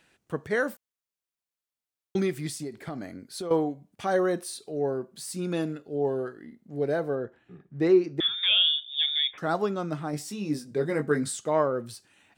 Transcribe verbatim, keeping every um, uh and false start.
prepare only if you see it coming. So pirates or seamen or whatever, they, they traveling on the high seas, they're going to bring scarves